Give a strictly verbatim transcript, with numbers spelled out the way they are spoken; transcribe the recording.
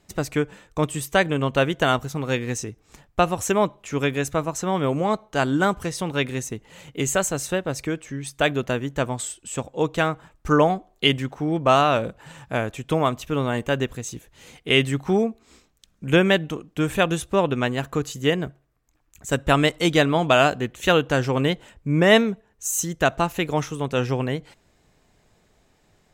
parce que quand tu stagnes dans ta vie, tu as l'impression de régresser. Pas forcément, tu régresses pas forcément, mais au moins tu as l'impression de régresser. Et ça, ça se fait parce que tu stagnes dans ta vie, tu n'avances sur aucun plan et du coup, bah, euh, euh, tu tombes un petit peu dans un état dépressif. Et du coup, de, mettre, de faire du sport de manière quotidienne, ça te permet également bah, là, d'être fier de ta journée, même si tu n'as pas fait grand-chose dans ta journée.